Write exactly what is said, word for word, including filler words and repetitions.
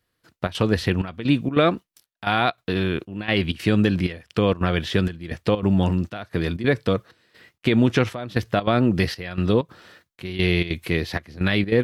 pasó de ser una película a eh, una edición del director, una versión del director, un montaje del director, que muchos fans estaban deseando que, que Zack Snyder